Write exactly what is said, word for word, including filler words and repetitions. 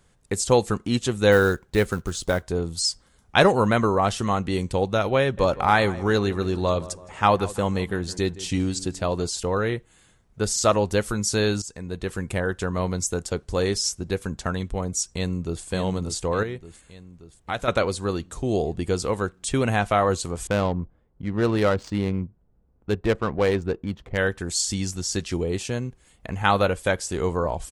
it's told from each of their different perspectives. I don't remember Rashomon being told that way, but I really, really loved how the filmmakers did choose to tell this story. The subtle differences in the different character moments that took place, the different turning points in the film and the story. I thought that was really cool because over two and a half hours of a film, you really are seeing the different ways that each character sees the situation and how that affects the overall